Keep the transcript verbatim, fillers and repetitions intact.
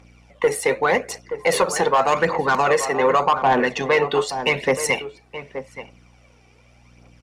Trezeguet es observador de jugadores en Europa para la Juventus F C.